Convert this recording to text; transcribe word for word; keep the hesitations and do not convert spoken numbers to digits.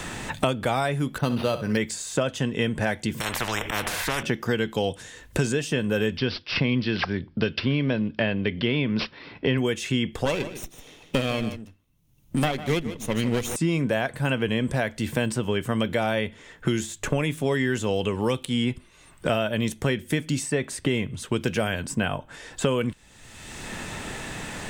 A guy who comes up and makes such an impact defensively at such a critical position that it just changes the, the team and, and the games in which he plays. And my goodness, I mean, we're seeing that kind of an impact defensively from a guy who's twenty-four years old, a rookie, uh, and he's played fifty-six games with the Giants now. So in